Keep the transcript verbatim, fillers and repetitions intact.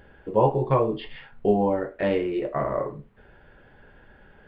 vocal coach or a um,